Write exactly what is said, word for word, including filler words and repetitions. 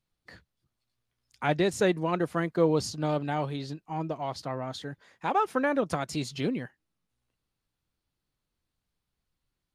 I did say Wander Franco was snubbed. Now he's on the All-Star roster. How about Fernando Tatis Junior?